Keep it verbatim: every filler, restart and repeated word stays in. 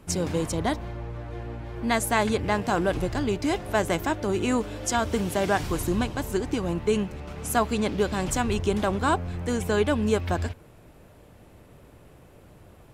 trở về trái đất. NASA hiện đang thảo luận về các lý thuyết và giải pháp tối ưu cho từng giai đoạn của sứ mệnh bắt giữ tiểu hành tinh, sau khi nhận được hàng trăm ý kiến đóng góp từ giới đồng nghiệp và các